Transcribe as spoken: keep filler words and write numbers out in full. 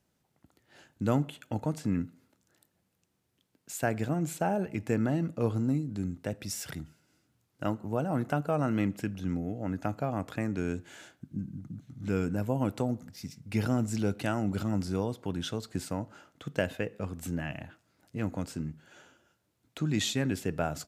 Donc, on continue. Sa grande salle était même ornée d'une tapisserie. Donc voilà, on est encore dans le même type d'humour. On est encore en train de, de, d'avoir un ton grandiloquent ou grandiose pour des choses qui sont tout à fait ordinaires. Et on continue. Tous les chiens de ces basses